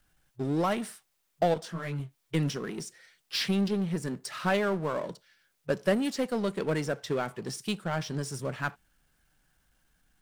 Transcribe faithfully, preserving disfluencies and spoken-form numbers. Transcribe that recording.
life-altering injuries, changing his entire world. But then you take a look at what he's up to after the ski crash, and this is what happened.